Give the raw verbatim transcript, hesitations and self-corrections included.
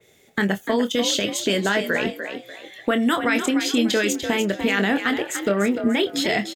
and the Folger Shakespeare Library. When not writing, she enjoys playing the piano and exploring nature.